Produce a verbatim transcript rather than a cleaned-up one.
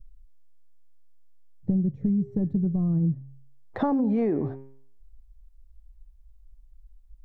Then the trees said to the vine, "Come you."